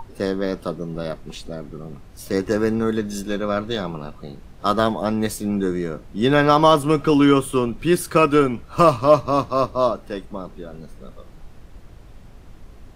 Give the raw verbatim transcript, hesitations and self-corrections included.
T V tadında yapmışlardır onu. S T V'nin öyle dizileri vardı ya amına koyayım. Adam annesini dövüyor. Yine namaz mı kılıyorsun pis kadın? Ha ha ha ha ha. Tekme atıyor annesine falan.